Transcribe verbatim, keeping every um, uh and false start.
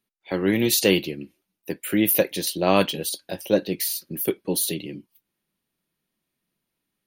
Haruno Stadium, the prefecture's largest athletics and football stadium.